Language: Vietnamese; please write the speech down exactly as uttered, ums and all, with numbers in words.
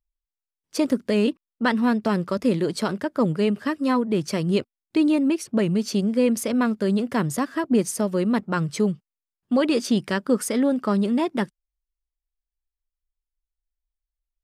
Trên thực tế, bạn hoàn toàn có thể lựa chọn các cổng game khác nhau để trải nghiệm, tuy nhiên Mix bảy mươi chín Game sẽ mang tới những cảm giác khác biệt so với mặt bằng chung. Mỗi địa chỉ cá cược sẽ luôn có những nét đặc